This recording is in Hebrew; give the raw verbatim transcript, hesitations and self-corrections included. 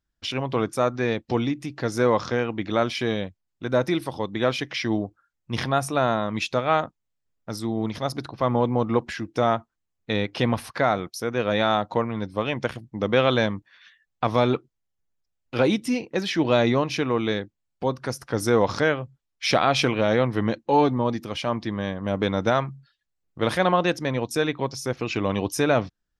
משאירים אותו לצד פוליטי כזה או אחר, בגלל ש... לדעתי לפחות, בגלל שכשהוא נכנס למשטרה, אז הוא נכנס בתקופה מאוד מאוד לא פשוטה אה, כמפכ"ל, בסדר? היה כל מיני דברים, תכף נדבר עליהם, אבל ראיתי איזשהו ראיון שלו לפודקאסט כזה או אחר, שעה של ראיון, ומאוד מאוד התרשמתי מהבן אדם, ולכן אמרתי לעצמי, אני רוצה לקרוא את הספר שלו, אני רוצה להבין